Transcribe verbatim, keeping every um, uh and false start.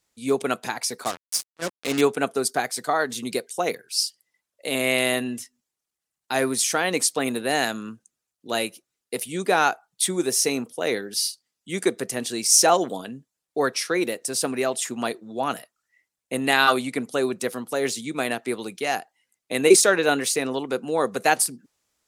you open up packs of cards. Yep. And you open up those packs of cards and you get players. And I was trying to explain to them, like, if you got two of the same players, you could potentially sell one or trade it to somebody else who might want it. And now you can play with different players that you might not be able to get. And they started to understand a little bit more, but that's